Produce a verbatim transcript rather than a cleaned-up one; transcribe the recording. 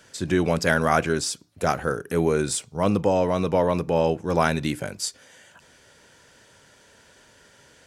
to do once Aaron Rodgers got hurt. It was run the ball, run the ball, run the ball, rely on the defense.